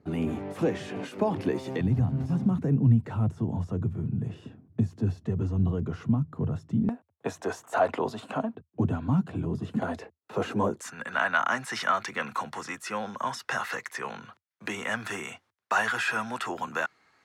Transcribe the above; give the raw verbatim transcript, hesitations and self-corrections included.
Nie. Frisch, sportlich, elegant. Was macht ein Unikat so außergewöhnlich? Ist es der besondere Geschmack oder Stil? Ist es Zeitlosigkeit oder Makellosigkeit? Verschmolzen in einer einzigartigen Komposition aus Perfektion. B M W, Bayerische Motorenwerke.